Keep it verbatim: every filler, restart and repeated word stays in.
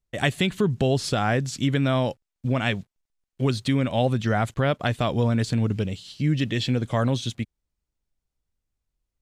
I think for both sides, even though when I was doing all the draft prep, I thought Will Anderson would have been a huge addition to the Cardinals just because